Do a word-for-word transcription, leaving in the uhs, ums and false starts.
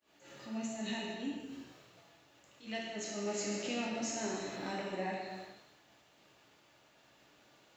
¿Cómo está el jardín? Y la transformación que vamos a, a lograr.